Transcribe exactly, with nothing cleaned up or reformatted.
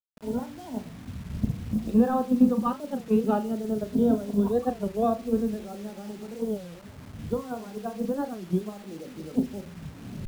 इधर आओ, तीन तो बातें कर कई गालियां देने लगी है भाई मुझे, तो वो आपकी वजह से गालियां खानी पड़ रही है। जो हमारी दादी बिना कहीं बीमार नहीं करती।